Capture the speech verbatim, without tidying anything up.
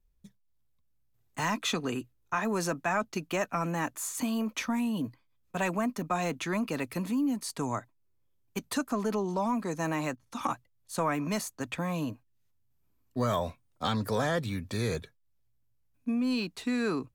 Actually, I was about to get on that same train, but I went to buy a drink at a convenience store. It took a little longer than I had thought, so I missed the train. Well, I'm glad you did. Me too.